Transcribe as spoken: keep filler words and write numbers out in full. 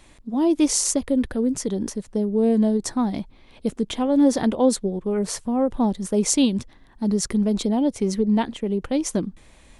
Why this second coincidence if there were no tie? If the Challoners and Oswald were as far apart as they seemed, and as conventionalities would naturally place them?